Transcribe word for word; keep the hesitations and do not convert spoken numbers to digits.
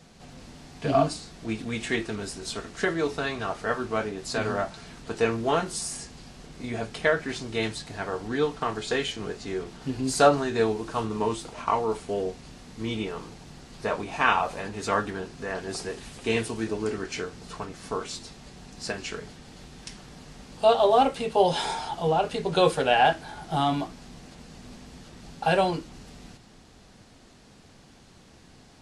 to mm-hmm. us. We, we treat them as this sort of trivial thing, not for everybody, et cetera. Mm-hmm. But then once you have characters in games that can have a real conversation with you, mm-hmm. suddenly they will become the most powerful medium that we have. And his argument then is that games will be the literature of the twenty-first century. Well, a lot of people, a lot of people go for that. Um, I don't.